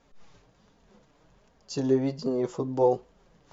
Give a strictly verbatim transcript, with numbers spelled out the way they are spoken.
телевидение и футбол